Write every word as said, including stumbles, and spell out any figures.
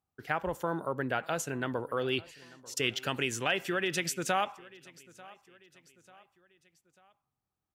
for Capital Firm, Urban dot U S, and a number of early stage companies. Life, you ready to take us to the top?